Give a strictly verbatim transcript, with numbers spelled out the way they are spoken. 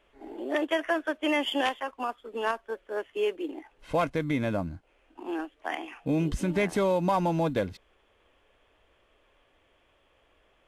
Noi încercăm să ținem și noi, așa cum a spus dumneavoastră, să fie bine. Foarte bine, doamnă. Asta e. Un, sunteți o mamă model.